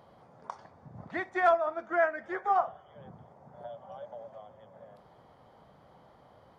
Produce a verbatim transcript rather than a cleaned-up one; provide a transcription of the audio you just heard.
Get down on the ground and give up!